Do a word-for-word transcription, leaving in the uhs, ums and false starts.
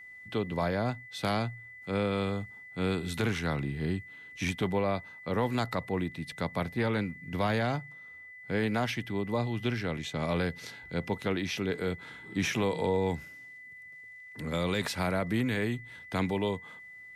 to dvaja sa e, e, zdržali. Hej. Čiže to bola rovnaká politická partia, len dvaja hej, naši tú odvahu zdržali sa. Ale e, pokiaľ išle, e, išlo o e, Lex Harabin, hej, tam bolo